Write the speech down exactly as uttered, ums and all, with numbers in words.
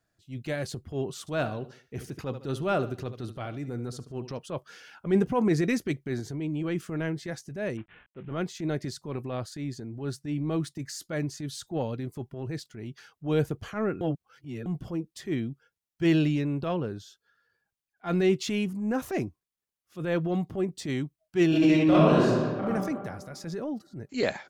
You get a support swell if the club does well. If the club does badly, then the support drops off. I mean, the problem is it is big business. I mean, UEFA announced yesterday that the Manchester United squad of last season was the most expensive squad in football history, worth apparently one point two billion dollars. And they achieved nothing for their one point two billion dollars. I mean, I think, Daz, that says it all, doesn't it? Yeah.